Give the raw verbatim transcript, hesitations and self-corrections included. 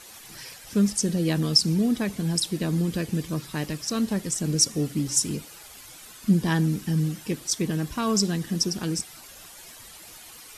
fünfzehnter Januar ist ein Montag, dann hast du wieder Montag, Mittwoch, Freitag, Sonntag ist dann das O B C. Und dann ähm, gibt es wieder eine Pause, dann kannst du es alles